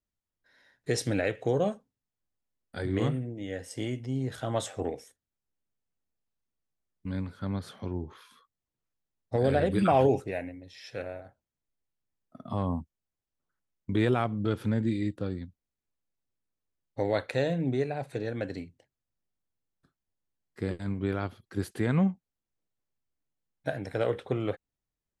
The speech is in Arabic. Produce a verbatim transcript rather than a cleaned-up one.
اسم لعيب كورة. ايوه. من يا سيدي خمس حروف. من خمس حروف. هو آه لعيب بيلعب في... معروف يعني مش. اه بيلعب في نادي ايه طيب؟ هو كان بيلعب في ريال مدريد. كان بيلعب في كريستيانو. لا انت كده قلت كل